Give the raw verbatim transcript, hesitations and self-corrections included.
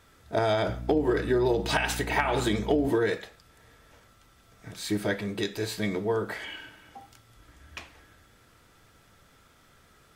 uh, over it, your little plastic housing over it. Let's see if I can get this thing to work.